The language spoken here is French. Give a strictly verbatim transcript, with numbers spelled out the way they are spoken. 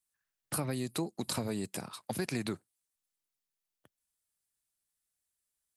Travailler tôt ou travailler tard? En fait, les deux.